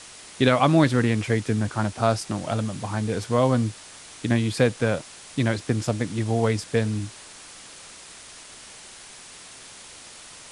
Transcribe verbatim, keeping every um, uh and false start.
you know, I'm always really intrigued in the kind of personal element behind it as well. And, you know, you said that, you know, it's been something you've always been